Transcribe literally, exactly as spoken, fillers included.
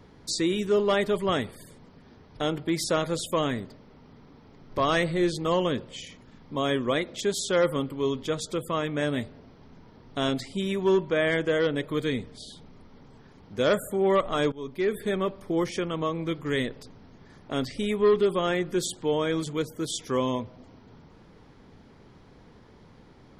see the light of life and be satisfied. By his knowledge my righteous servant will justify many, and he will bear their iniquities. Therefore I will give him a portion among the great, and he will divide the spoils with the strong.